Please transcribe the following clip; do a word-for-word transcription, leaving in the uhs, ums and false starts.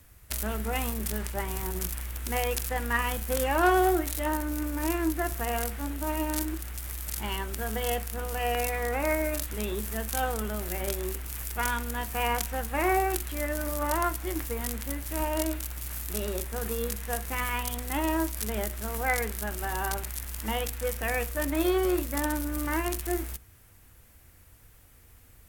The grains of sand make the mighty ocean, and the pleasant land, and the little errors lead the soul away from the path of virtue, often sin to stray. Little deeds of kindness, little words of love, make this earth an Eden, like the